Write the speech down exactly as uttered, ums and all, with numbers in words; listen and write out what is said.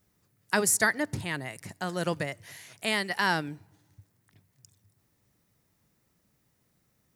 I was starting to panic a little bit. And um,